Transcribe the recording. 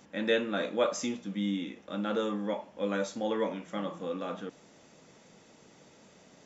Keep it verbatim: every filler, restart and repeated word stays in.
and then like what seems to be another rock or like a smaller rock in front of a larger